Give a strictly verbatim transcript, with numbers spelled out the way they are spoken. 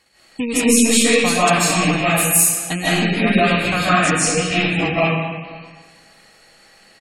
He was shaped by atomic lights and the periodic currents of a painful bubble.